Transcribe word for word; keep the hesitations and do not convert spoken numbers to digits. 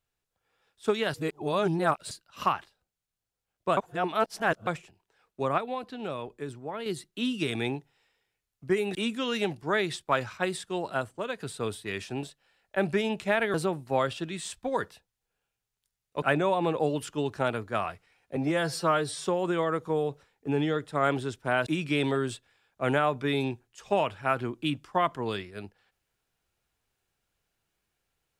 So yes, they were now hot. But I'm answering that question. What I want to know is why is e-gaming being eagerly embraced by high school athletic associations and being categorized as a varsity sport? Okay, I know I'm an old school kind of guy. And yes, I saw the article in the New York Times this past. E-gamers are now being taught how to eat properly. And